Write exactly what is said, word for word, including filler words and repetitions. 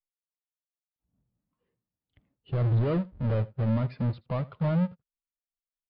He observed that the maximum spark lamp